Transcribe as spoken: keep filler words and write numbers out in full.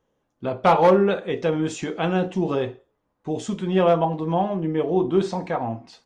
La parole est à Monsieur Alain Tourret, pour soutenir l'amendement numéro deux cent quarante.